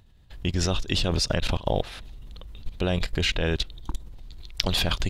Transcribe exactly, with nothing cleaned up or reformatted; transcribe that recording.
Wie gesagt, ich habe es einfach auf blank gestellt und fertig.